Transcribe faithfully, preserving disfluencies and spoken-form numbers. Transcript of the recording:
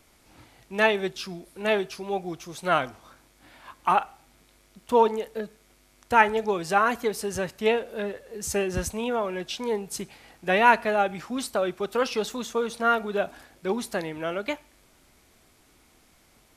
najveću, najveću moguću snagu. A to, taj njegov zahtjev se, zahtjev, se zasnivao na činjenici da ja kada bih ustao i potrošio svu svoju snagu da, da ustanem na noge,